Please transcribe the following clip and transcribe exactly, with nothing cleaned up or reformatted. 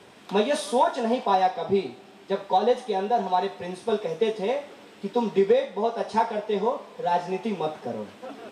मैं ये सोच नहीं पाया कभी जब कॉलेज के अंदर हमारे प्रिंसिपल कहते थे कि तुम डिबेट बहुत अच्छा करते हो, राजनीति मत करो।